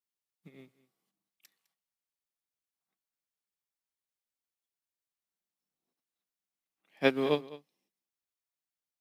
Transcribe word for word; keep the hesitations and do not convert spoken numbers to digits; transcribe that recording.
إمم. حلو آه.